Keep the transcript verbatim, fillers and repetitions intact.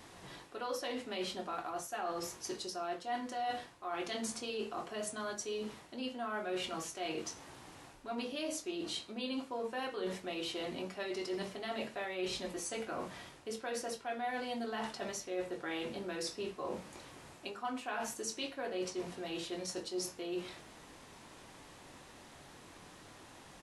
but also information about ourselves, such as our gender, our identity, our personality, and even our emotional state. When we hear speech, meaningful verbal information encoded in the phonemic variation of the signal is processed primarily in the left hemisphere of the brain in most people. In contrast, the speaker-related information, such as the